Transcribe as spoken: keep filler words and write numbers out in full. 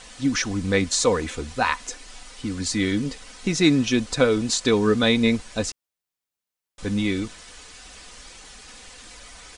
"You shall be made sorry for that," he resumed, his injured tone still remaining as he anew.